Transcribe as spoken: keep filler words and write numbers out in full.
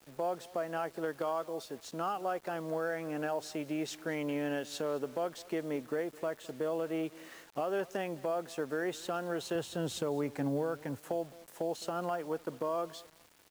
Bugs binocular goggles. It's not like I'm wearing an L C D screen unit, so the Bugs give me great flexibility. Other thing, Bugs are very sun resistant, so we can work in full, full sunlight with the Bugs.